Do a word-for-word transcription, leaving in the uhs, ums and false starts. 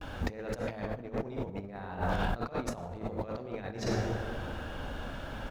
เทเราจะแพงพอดีว่าพรุ่งนี้ผมมีงานแล้วก็อีกสองทีผมก็ต้องมีงานที่จะ